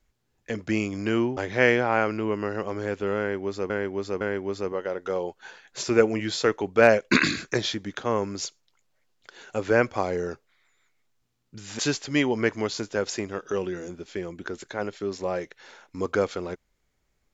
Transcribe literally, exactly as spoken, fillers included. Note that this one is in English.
and being new, like, hey, hi, I'm new, I'm, I'm Heather, hey, what's up, hey, what's up, hey, what's up, I gotta go. So that when you circle back and she becomes a vampire, this just to me would make more sense to have seen her earlier in the film because it kind of feels like MacGuffin, like,